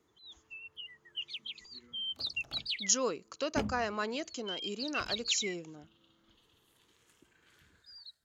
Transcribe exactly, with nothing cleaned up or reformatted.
джой кто такая монеткина ирина алексеевна